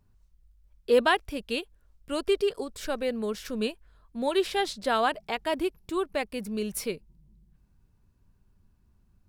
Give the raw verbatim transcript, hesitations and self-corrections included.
এবার থেকে প্রতিটি উৎসবের মরশুমে মরিশাস যাওয়ার একাধিক ট্যুর প্যাকেজ মিলছে।